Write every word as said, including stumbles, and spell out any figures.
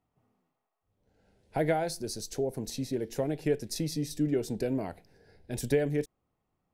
Hi guys, this is Thor from T C Electronic here at the T C Studios in Denmark, and today I'm here